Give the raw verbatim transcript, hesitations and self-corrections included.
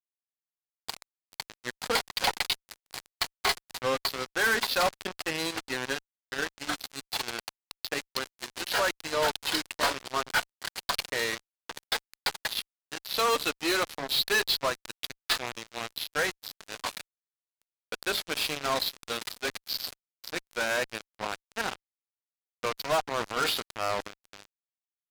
So it's a very self-contained unit, very easy to take with you, just like the old two twenty-one K. It shows a beautiful stitch like the two twenty-one straight stitch, but this machine also does zig, zigzag and like that. So it's a lot more versatile than